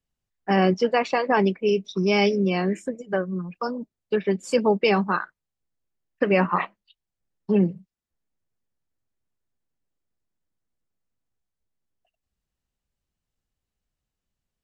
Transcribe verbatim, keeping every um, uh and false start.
呃，就在山上，你可以体验一年四季的那种风，就是气候变化，特别好。嗯，